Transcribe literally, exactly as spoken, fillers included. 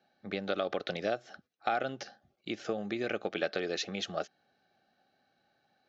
Viendo la oportunidad, Arndt hizo un vídeo recopilatorio de sí mismo.